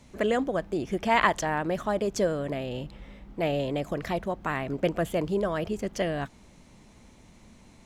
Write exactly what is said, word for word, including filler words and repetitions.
เป็นเรื่องปกติคือแค่อาจจะไม่ค่อยได้เจอในในในคนไข้ทั่วไปมันเป็นเปอร์เซ็นต์ที่น้อยที่จะเจอ